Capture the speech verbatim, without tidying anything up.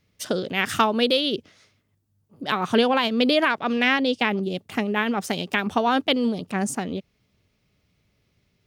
เฉินนะเขาไม่ได้เอ่อเขาเรียกว่าอะไรไม่ได้รับอำนาจในการเย็บทางด้านแบบศัลยกรรมเพราะว่ามันเป็นเหมือนการศัลย